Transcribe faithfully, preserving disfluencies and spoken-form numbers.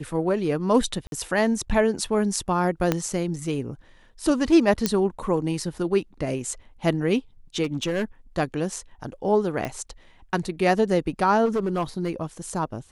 For William, most of his friends' parents were inspired by the same zeal, so that he met his old cronies of the weekdays, Henry, Ginger, Douglas, and all the rest, and together they beguiled the monotony of the Sabbath.